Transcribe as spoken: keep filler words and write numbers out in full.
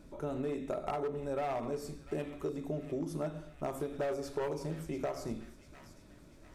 caneta, água mineral, nesse época de concurso, né, na frente das escolas sempre fica assim.